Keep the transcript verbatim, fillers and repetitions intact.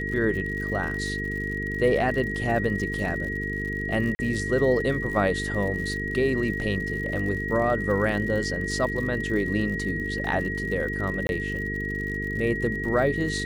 spirited class. They added cabin to cabin, and these little improvised homes, gaily painted and with broad verandas and supplementary lean-tos added to their accommodation, made the brightest,